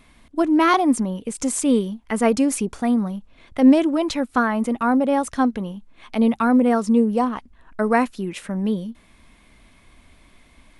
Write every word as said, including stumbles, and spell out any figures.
What maddens me is to see, as I do see plainly, that Midwinter finds in Armadale's company, and in Armadale's new yacht, a refuge from me.